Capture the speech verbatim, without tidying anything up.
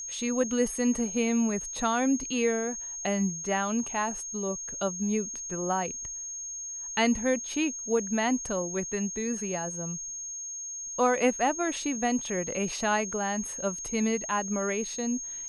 She would listen to him with charmed ear and downcast look of mute delight, and her cheek would mantle with enthusiasm. Or if ever she ventured a shy glance of timid admiration,